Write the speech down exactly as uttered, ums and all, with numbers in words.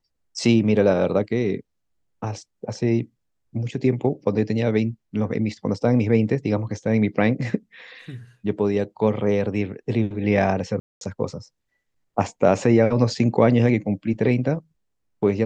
Sí, mira, la verdad que has- hace mucho tiempo, cuando yo tenía veinte, los- en mis- cuando estaba en mis veinte, digamos que estaba en mi prime, yo podía correr, dri- driblear, hacer esas cosas. Hasta hace ya unos cinco años ya que cumplí treinta, pues ya